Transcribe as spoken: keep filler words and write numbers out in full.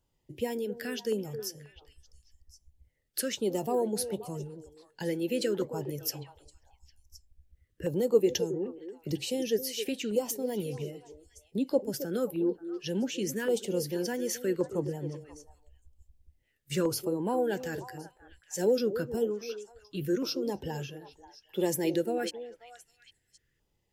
pianiem każdej nocy. Coś nie dawało mu spokoju, ale nie wiedział dokładnie co. Pewnego wieczoru, gdy księżyc świecił jasno na niebie, Niko postanowił, że musi znaleźć rozwiązanie swojego problemu. Wziął swoją małą latarkę, założył kapelusz i wyruszył na plażę, która znajdowała się